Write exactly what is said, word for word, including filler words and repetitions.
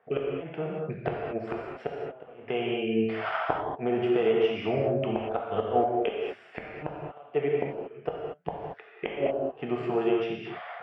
Tem comida diferente junto, macarrão. Teve aqui do sul a gente